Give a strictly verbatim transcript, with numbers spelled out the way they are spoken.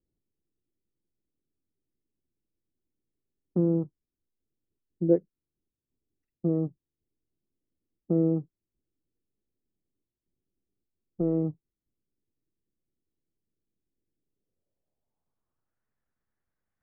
हम्म। देख। हम्म। हम्म। हम्म।